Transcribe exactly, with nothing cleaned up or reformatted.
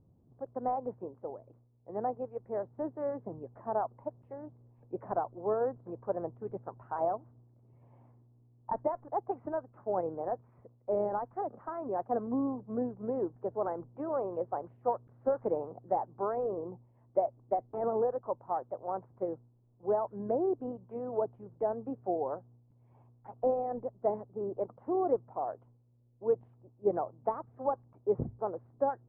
put the magazines away. And then I give you a pair of scissors, and you cut out pictures, you cut out words, and you put them in two different piles. At that, that takes another twenty minutes, and I kind of time you. I kind of move, move, move, because what I'm doing is I'm short-circuiting that brain, that, that analytical part that wants to, well, maybe do what you've done before, and the, the intuitive part, which, you know, that's what is going to start